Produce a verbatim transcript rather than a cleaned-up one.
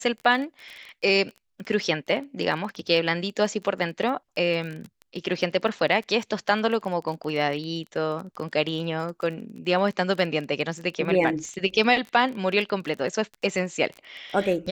el pan eh, crujiente, digamos, que quede blandito así por dentro em, y crujiente por fuera, que es tostándolo como con cuidadito, con cariño, con, digamos, estando pendiente, que no se te queme el pan. Bien, Si se te quema el pan, murió el completo. Eso es esencial. ok.